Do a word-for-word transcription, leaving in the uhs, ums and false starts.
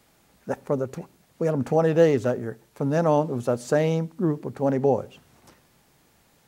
That for the we had them twenty days that year. From then on, it was that same group of twenty boys.